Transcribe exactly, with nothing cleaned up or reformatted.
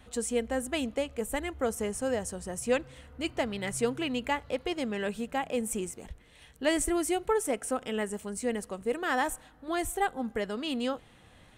ochocientas veinte que están en proceso de asociación, dictaminación clínica epidemiológica en CISBER. La distribución por sexo en las defunciones confirmadas muestra un predominio